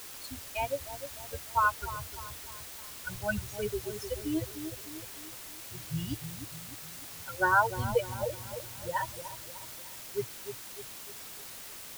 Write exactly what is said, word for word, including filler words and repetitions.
to edit the property. I'm going to say the recipient is me. Allow him to edit. Yes. With, with, with